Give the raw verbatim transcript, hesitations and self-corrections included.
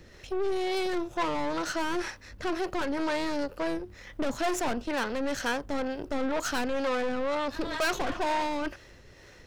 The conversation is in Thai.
พี่เมย์ขอร้องนะคะทำให้ก่อนได้ไหมอ่ะก็เดี๋ยวค่อยสอนทีหลังได้ไหมคะตอนตอนลูกค้าน้อยๆแล้วว่าก้อยขอโทษ